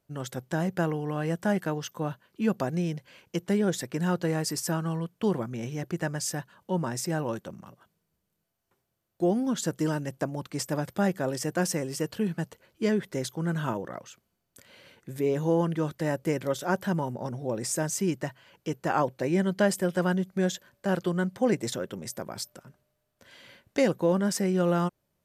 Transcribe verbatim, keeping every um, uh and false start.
nostattaa epäluuloa ja taikauskoa jopa niin, että joissakin hautajaisissa on ollut turvamiehiä pitämässä omaisia loitommalla. Kongossa tilannetta mutkistavat paikalliset aseelliset ryhmät ja yhteiskunnan hauraus. W H O:n johtaja Tedros Adhanom on huolissaan siitä, että auttajien on taisteltava nyt myös tartunnan politisoitumista vastaan. Pelko on ase, jolla on